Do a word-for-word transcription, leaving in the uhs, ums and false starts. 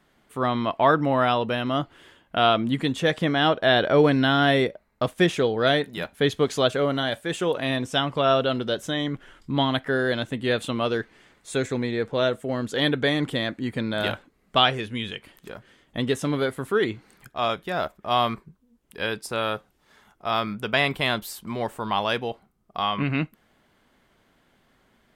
from Ardmore, Alabama. Um, you can check him out at Owen Nye Official, right? Yeah. Facebook slash Owen Nye Official and SoundCloud under that same moniker. And I think you have some other social media platforms and a Bandcamp. You can uh, yeah. buy his music. Yeah. And get some of it for free. Uh, yeah. Um, it's uh, um, the Bandcamp's more for my label. Um, mm-hmm.